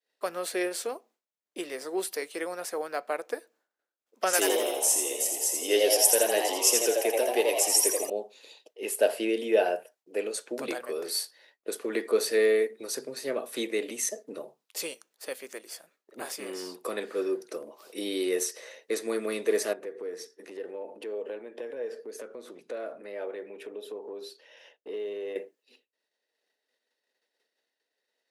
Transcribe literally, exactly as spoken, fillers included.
conoce eso y les guste, quieren una segunda parte, van a sí, conocer. sí, sí, sí, y ellos estarán allí. Siento que también existe como esta fidelidad de los públicos. Totalmente. Los públicos se, no sé cómo se llama, ¿fidelizan? No. Sí, se fidelizan. Así es. Con el producto. Y es, es muy, muy interesante, pues, Guillermo. Yo realmente agradezco esta consulta, me abre mucho los ojos. Eh,